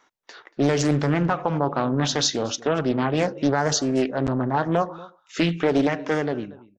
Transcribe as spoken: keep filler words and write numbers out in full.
L'Ajuntament va convocar una sessió extraordinària i va decidir anomenar-lo fill predilecte de la vila.